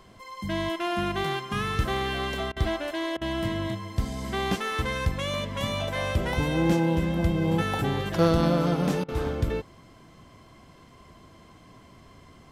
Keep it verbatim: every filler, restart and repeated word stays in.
Como ocultar